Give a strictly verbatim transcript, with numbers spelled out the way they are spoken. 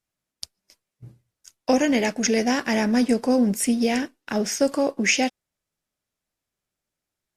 Horren erakusle da Aramaioko untzilla auzoko Uxar herrigunean.